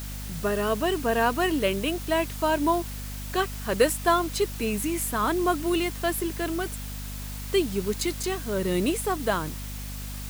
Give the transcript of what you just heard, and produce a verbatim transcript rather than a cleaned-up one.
برابر برابر landing plate فارمو کتھ حدس تام چھ تیزی سان مقبولیت حٲصل کٔرمٕژ تہٕ یہ وٕچھتھ چھےٚ حٲرٲنی سپدان۔